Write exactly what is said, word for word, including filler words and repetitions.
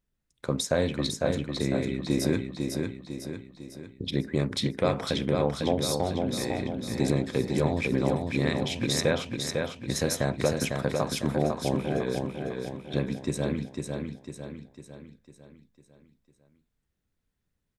Comme ça, et je vais juste ajouter des œufs, des œufs, des œufs, des œufs. Je les cuis un petit peu. Après, je mélange l'ensemble des, des ingrédients. Je mélange bien, je le sers, je le sers. Et ça, c'est un plat que je prépare souvent quand je- j'invite des amis, des amis, des amis, des amis, des amis, des amis, des amis.